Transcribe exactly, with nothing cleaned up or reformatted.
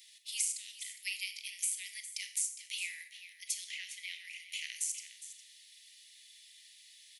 He stopped and waited in the silent depths of the air until half an hour had passed.